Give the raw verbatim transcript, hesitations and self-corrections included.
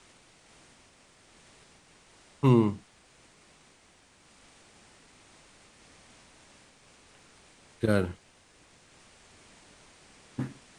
Mm, claro.